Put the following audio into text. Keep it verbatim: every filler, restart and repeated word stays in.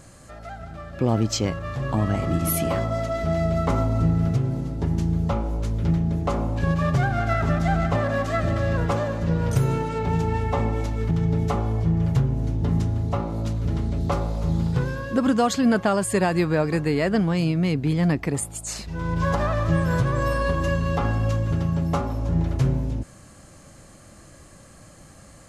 Plovit će ova emisija. Dobrodošli na talase Radio Beograda jedan. Moje ime je Biljana Krstić.